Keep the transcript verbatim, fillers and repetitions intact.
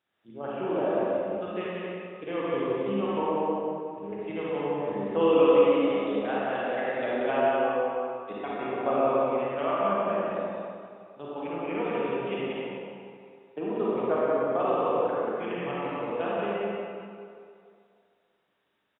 y no ayuda a eso. Entonces, creo que el vecino común, el vecino común que de todos los días se levanta en la calle laburando, está preocupado por ir al trabajo, no está en eso. No, porque no, primero que no tiene tiempo. Segundo, porque está preocupado por otras cuestiones más importantes